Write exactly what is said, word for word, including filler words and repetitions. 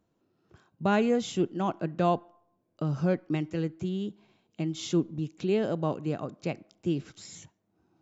Buyers should not adopt a herd mentality and should be clear about their objectives